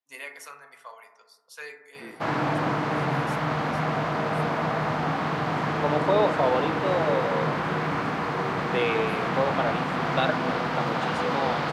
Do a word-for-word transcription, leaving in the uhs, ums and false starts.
diría que son de mis favoritos. O sea, eh, como juego favorito de juego para disfrutar, me gusta muchísimo